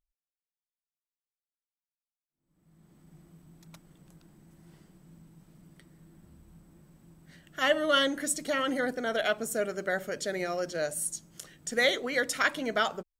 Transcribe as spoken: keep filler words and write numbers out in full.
Hi everyone, Krista Cowan here with another episode of The Barefoot Genealogist. Today we are talking about the